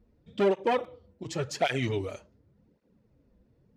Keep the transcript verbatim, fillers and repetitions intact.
तौर पर कुछ अच्छा ही होगा।